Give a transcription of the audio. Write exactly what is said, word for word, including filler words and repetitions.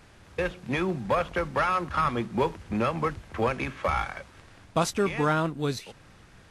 This new Buster Brown comic book, number twenty-five. Buster Brown was